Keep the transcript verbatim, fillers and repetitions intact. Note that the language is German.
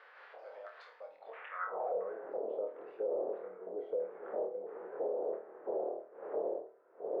Dieser Wert war die Grundlage für neue wissenschaftliche und technologische Entwicklungen.